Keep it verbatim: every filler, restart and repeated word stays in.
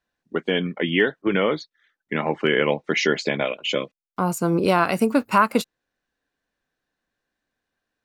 within a year. Who knows? You know, hopefully it'll for sure stand out on the shelf. Awesome. Yeah, I think with packaging,